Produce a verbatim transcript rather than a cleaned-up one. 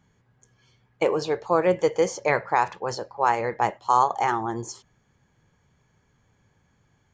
It was reported that this aircraft was acquired by Paul Allen's.